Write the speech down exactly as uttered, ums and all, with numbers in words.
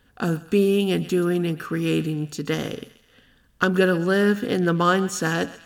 of being and doing and creating today. I'm going to live in the mindset